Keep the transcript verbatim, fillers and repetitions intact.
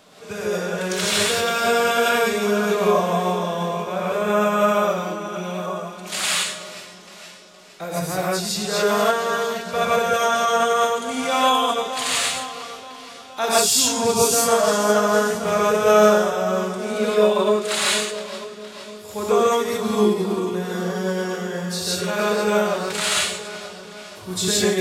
از هر چی جنگ بدم میاد، از شور و سنگ بدم میاد. خدا میدونه چقدر کوچه